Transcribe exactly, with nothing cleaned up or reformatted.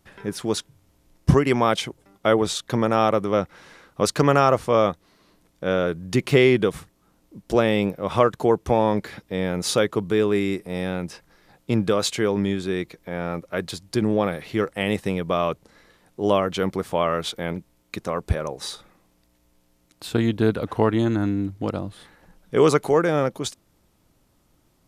It was pretty much, I was coming out of the, I was coming out of a, a decade of playing a hardcore punk and psychobilly and industrial music, and I just didn't want to hear anything about large amplifiers and guitar pedals. So you did accordion and what else? It was accordion and acoustic.